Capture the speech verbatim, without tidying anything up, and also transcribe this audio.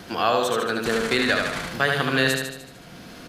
आओ शॉटगन से पी जाओ भाई। हमने